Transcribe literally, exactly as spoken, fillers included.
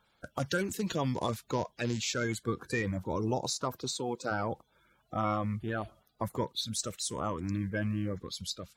I don't think I'm. I've got any shows booked in. I've got a lot of stuff to sort out. Um, yeah, I've got some stuff to sort out in the new venue. I've got some stuff